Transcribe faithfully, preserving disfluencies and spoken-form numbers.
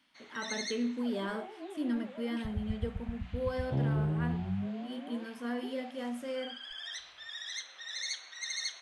Aparte del cuidado, si no me cuidan al niño, ¿yo cómo puedo trabajar? Y, y no sabía qué hacer.